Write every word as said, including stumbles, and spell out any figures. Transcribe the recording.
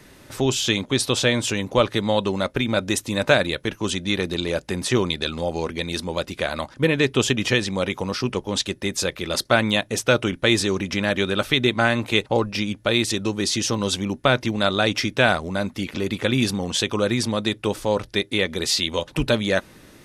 fosse in questo senso in qualche modo una prima destinataria, per così dire, delle attenzioni del nuovo organismo vaticano. Benedetto sedicesimo ha riconosciuto con schiettezza che la Spagna è stato il paese originario della fede, ma anche oggi il paese dove si sono sviluppati una laicità, un anticlericalismo, un secolarismo, ha detto, forte e aggressivo. Tuttavia,